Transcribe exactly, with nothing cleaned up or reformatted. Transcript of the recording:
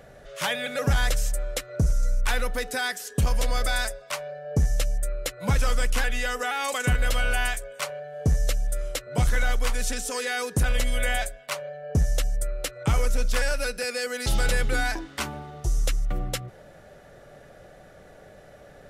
Hiding in the racks, I don't pay tax, twelve on my back. Might drive a caddy around, but I never lack. Bucking up with this shit, so yeah, who telling you that? I went to jail the day they really smelling black.